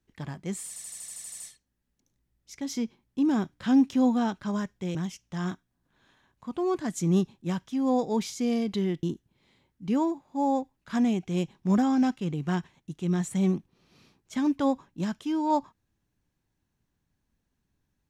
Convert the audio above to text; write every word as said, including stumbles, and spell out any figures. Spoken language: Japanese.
からです。しかし今環境が変わっていました。子どもたちに野球を教えるに両方兼ねてもらわなければいけません。ちゃんと野球を